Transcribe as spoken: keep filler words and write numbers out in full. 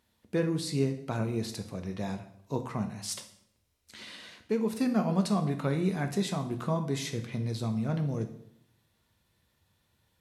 به روسیه برای استفاده در اوکراین است. به گفته مقامات آمریکایی، ارتش آمریکا به شبه نظامیان مورد